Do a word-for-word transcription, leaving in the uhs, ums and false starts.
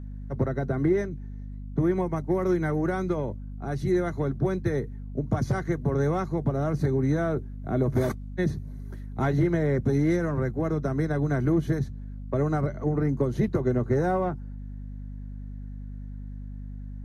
por acá también. Tuvimos, me acuerdo, inaugurando allí debajo del puente un pasaje por debajo para dar seguridad a los peatones. Allí me pidieron, recuerdo también, algunas luces para una, un rinconcito que nos quedaba.